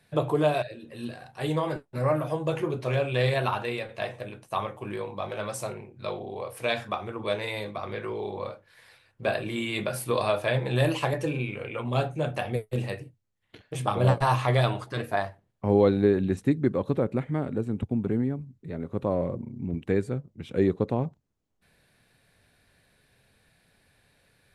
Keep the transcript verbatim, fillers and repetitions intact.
باكلها ال- ال- اي نوع من انواع اللحوم باكله بالطريقه اللي هي العاديه بتاعتنا اللي بتتعمل كل يوم. بعملها مثلا لو فراخ بعمله بانيه، بعمله بقليه، بسلقها، فاهم؟ اللي هي الحاجات اللي اللي امهاتنا بتعملها دي، مش بعملها هو حاجه مختلفه يعني. هو ال- الستيك بيبقى قطعة لحمة لازم تكون بريميوم، يعني قطعة ممتازة مش أي قطعة.